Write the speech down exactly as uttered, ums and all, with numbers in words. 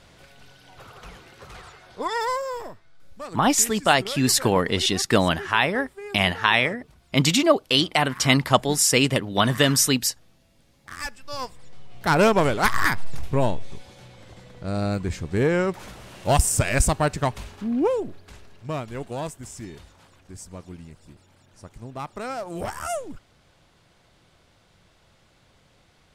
My sleep I Q score is just going higher and higher. And did you know eight out of ten couples say that one of them sleeps... Ah, de novo. Caramba, velho. Ah! Pronto. Uh, deixa eu ver. Nossa, essa parte calma. Uh! Mano, eu gosto desse, desse bagulhinho aqui. Só que não dá pra... Uau!